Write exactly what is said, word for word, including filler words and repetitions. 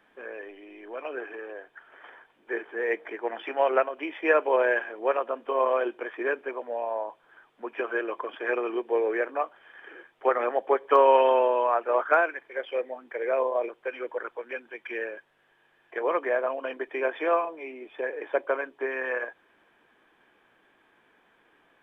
Eh, y bueno, desde, desde que conocimos la noticia, pues bueno, tanto el presidente como muchos de los consejeros del grupo de gobierno, pues nos hemos puesto a trabajar. En este caso hemos encargado a los técnicos correspondientes que, que bueno, que hagan una investigación y se, exactamente